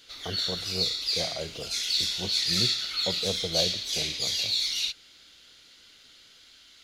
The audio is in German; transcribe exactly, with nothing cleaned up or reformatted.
antwortete der Alte. Ich wusste nicht, ob er beleidigt sein sollte.